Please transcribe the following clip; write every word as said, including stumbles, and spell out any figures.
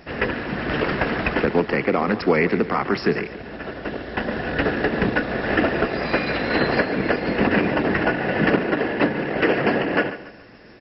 that will take it on its way to the proper city.